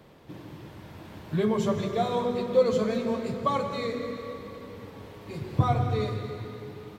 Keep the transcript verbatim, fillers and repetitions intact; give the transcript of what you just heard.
Lo hemos aplicado en todos los organismos, es parte, es parte